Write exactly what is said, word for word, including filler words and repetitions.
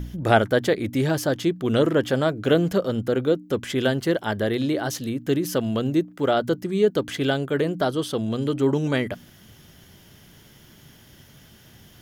भारताच्या इतिहासाची पुनर्रचना ग्रंथ अंतर्गत तपशीलांचेर आदारिल्ली आसली तरी संबंदीत पुरातत्वीय तपशीलांकडेन ताचो संबंद जोडूंक मेळटा.